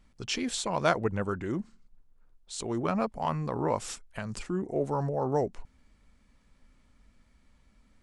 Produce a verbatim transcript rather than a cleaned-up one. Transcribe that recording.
The chief saw that would never do, so he went up on the roof and threw over more rope.